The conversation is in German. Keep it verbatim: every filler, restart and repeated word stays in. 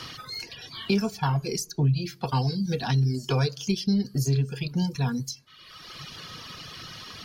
Ihre Farbe ist olivbraun mit einem deutlichen silbrigen Glanz.